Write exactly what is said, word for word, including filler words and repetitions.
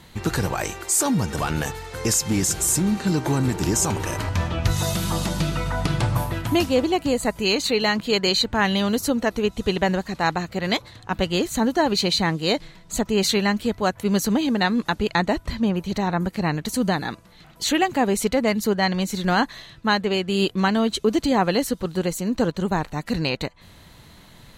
කරවයි. සම්බන්ධ වන්න S B S Sinhala ගුවන්විදුලිය සමග. මේ ගෙවිලා ගිය සතියේ ශ්‍රී ලාංකීය දේශපාලනයේ උණුසුම් තත්ත්වවිත්ති පිළිබඳව කතා බහ කරන අපගේ සඳුදා විශේෂාංගය සතියේ ශ්‍රී ලාංකීය පුවත් විමසුම එහෙමනම් අපි අදත් මේ විදිහට ආරම්භ කරන්නට සූදානම්. ශ්‍රී ලංකාවේ සිට දැන් සූදානමින් සිටිනවා මාධ්‍යවේදී මනෝජ් උදටියාවල සුපුරුදු ලෙසින් තොරතුරු වාර්තා කරන්නට.